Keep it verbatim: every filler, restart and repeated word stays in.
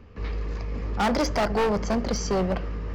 адрес торгового центра север